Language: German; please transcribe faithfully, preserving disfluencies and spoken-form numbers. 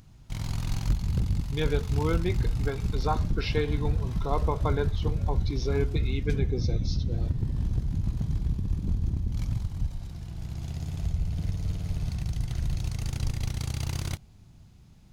Mir wird mulmig, wenn Sachbeschädigung und Körperverletzung auf dieselbe Ebene gesetzt werden.